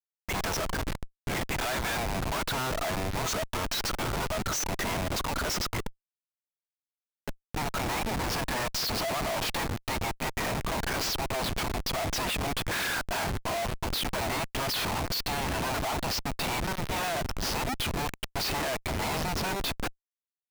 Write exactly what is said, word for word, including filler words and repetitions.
Die drei werden heute einen News-Update zu den relevantesten Themen des Kongresses geben. Liebe Kollegen, wir sind ja jetzt zusammen auf dem D G P P N-Kongress zweitausendfünfundzwanzig und äh, haben uns überlegt, was für uns die relevantesten Themen hier sind und bisher gewesen sind.